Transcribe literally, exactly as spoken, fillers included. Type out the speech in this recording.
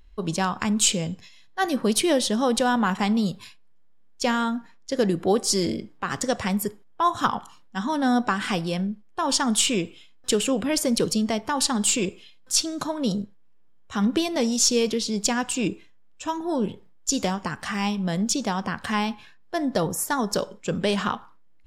会比较安全。那你回去的时候就要麻烦你将这个铝箔纸把这个盘子包好，然后呢把海盐倒上去， 百分之九十五 酒精袋倒上去，清空你旁边的一些就是家具，窗户记得要打开，门记得要打开，畚斗扫帚准备好。